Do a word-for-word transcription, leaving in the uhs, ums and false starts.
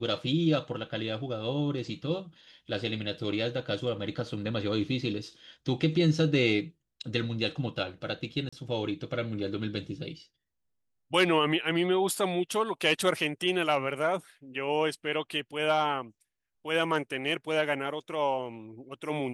geografía, por la calidad de jugadores y todo, las eliminatorias de acá de Sudamérica son demasiado difíciles. ¿Tú qué piensas de, del Mundial como tal? ¿Para ti quién es tu favorito para el Mundial dos mil veintiséis? Bueno, a mí, a mí me gusta mucho lo que ha hecho Argentina, la verdad. Yo espero que pueda, pueda mantener, pueda ganar otro, mm, otro mundial.